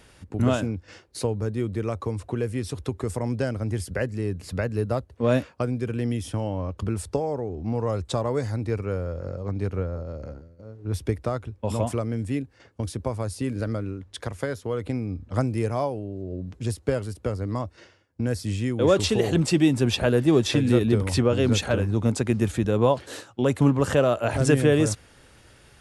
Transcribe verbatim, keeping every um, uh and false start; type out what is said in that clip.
باش تصوب هذه ودير لاكوم في كل فيل سورتو كو في رمضان غندير سبعه لي سبعه لي دات غادي ندير ليميسيون قبل الفطور ومورا التراويح غندير غندير لو سبيكتاكل دونك في لا ميم فيل دونك سي با فاسيل زعما التكرفيص ولكن غنديرها وجيسبيغ جيسبيغ زعما الناس يجيو وهذا الشيء اللي حلمتي به انت بشحال هذه وهذا الشيء اللي بكتي باغي بشحال هذه دوك انت كدير فيه دابا الله يكمل بالخير حمزه فارس